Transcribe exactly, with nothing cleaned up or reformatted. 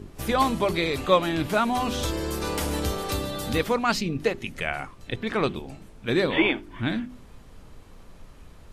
Porque comenzamos de forma sintética. Explícalo tú, le Diego. Sí. ¿Eh?